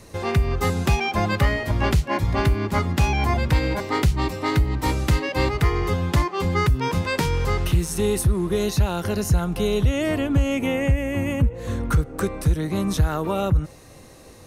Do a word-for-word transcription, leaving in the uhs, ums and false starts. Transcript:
Кездесуге шақырсам келер ме екен, көп күттірген жауабын